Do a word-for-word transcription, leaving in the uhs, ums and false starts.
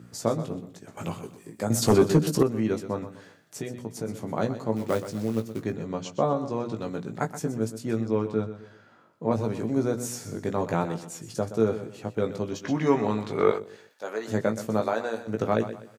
interessant und da waren auch ganz tolle Tipps drin, wie dass man zehn Prozent vom Einkommen gleich zum Monatsbeginn immer sparen sollte, damit in Aktien investieren sollte. Und was habe ich umgesetzt? Genau gar nichts. Ich dachte, ich habe ja ein tolles Studium und äh, da werde ich ja ganz von alleine mit rein